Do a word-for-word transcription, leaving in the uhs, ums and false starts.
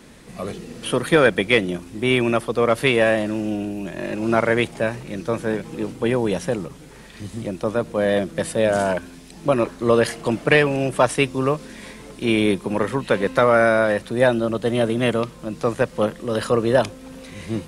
A ver. Surgió de pequeño. Vi una fotografía en, un, en una revista y entonces digo, pues yo voy a hacerlo. Uh-huh. Y entonces pues empecé a... Bueno, lo dejé, compré un fascículo y como resulta que estaba estudiando, no tenía dinero, entonces pues lo dejé olvidado. Uh-huh.